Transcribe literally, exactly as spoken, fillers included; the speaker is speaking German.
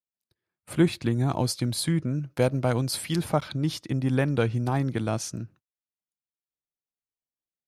Flüchtlinge aus dem Süden werden bei uns vielfach nicht in die Länder hineingelassen.